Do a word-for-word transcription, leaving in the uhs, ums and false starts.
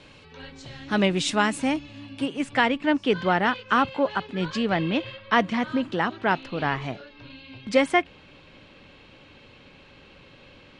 हमें विश्वास है कि इस कार्यक्रम के द्वारा आपको अपने जीवन में आध्यात्मिक लाभ प्राप्त हो रहा है। जैसा